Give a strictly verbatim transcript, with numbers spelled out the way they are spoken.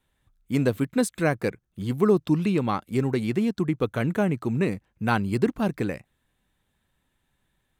இந்த fitness tracker இவ்ளோ துல்லியமா என்னோட இதயத்துடிப்ப கண்காணிக்கும்னு நான் எதிர்பார்க்கல.